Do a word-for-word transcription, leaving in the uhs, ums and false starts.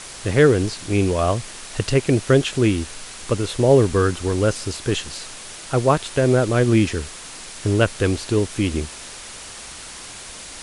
The herons, meanwhile, had taken French leave, but the smaller birds were less suspicious. I watched them at my leisure, and left them still feeding.